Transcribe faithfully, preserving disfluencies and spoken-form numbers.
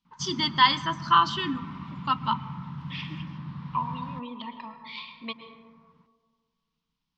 Petit détail, ça sera chelou, pourquoi pas. Oui, oui, d'accord. Mais